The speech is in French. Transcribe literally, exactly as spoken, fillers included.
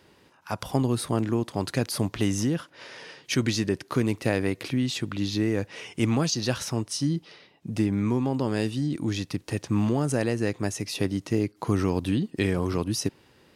à prendre soin de l'autre, en tout cas de son plaisir. Je suis obligé d'être connecté avec lui, je suis obligé... Euh, et moi, j'ai déjà ressenti des moments dans ma vie où j'étais peut-être moins à l'aise avec ma sexualité qu'aujourd'hui. Et aujourd'hui, c'est